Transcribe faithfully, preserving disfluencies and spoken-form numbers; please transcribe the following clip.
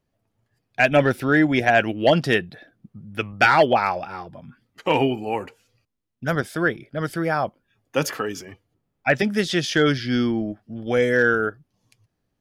At number three, we had Wanted, the Bow Wow album. Oh, Lord. Number three. Number three album. That's crazy. I think this just shows you where